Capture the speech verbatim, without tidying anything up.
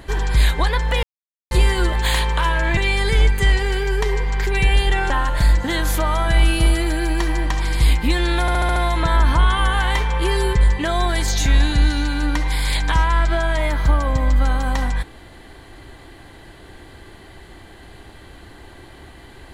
Wanna be you, I really do. Creator, I live for you. You know my heart, you know it's true. Abba Yehovah.